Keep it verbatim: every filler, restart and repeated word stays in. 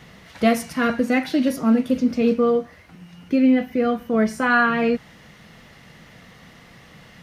desktop is actually just on the kitchen table, getting a feel for size.